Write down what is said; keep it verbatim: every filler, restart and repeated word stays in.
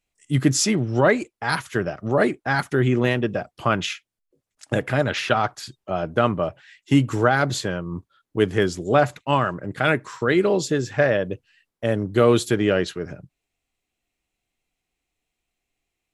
you could see right after that, right after he landed that punch that kind of shocked uh, Dumba, he grabs him with his left arm and kind of cradles his head and goes to the ice with him.